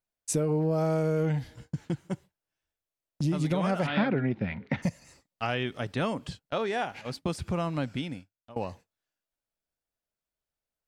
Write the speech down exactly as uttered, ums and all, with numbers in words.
So uh, you, you don't have a hat I, or anything. I I don't. Oh yeah, I was supposed to put on my beanie. Oh well.